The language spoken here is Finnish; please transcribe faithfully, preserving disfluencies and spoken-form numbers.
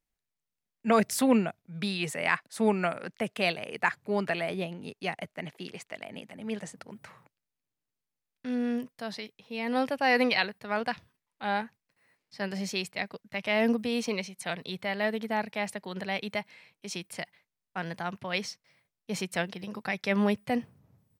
noit sun biisejä, sun tekeleitä kuuntelee jengi ja että ne fiilistelee niitä, niin miltä se tuntuu? Mm, tosi hienolta tai jotenkin älyttävältä. Uh, se on tosi siistiä, kun tekee jonkun biisin ja sitten se on itselle jotenkin tärkeää, sitä kuuntelee itse ja sitten se annetaan pois. Ja sitten se onkin niinku kaikkien muiden